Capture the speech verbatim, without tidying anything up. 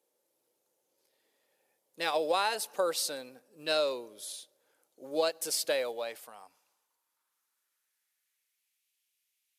Now, a wise person knows what to stay away from.